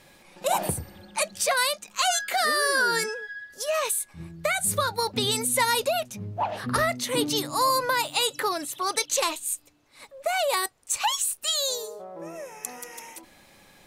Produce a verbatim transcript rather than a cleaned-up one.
It's a giant acorn! Yes, that's what will be inside it. I'll trade you all my acorns for the chest. They are tasty!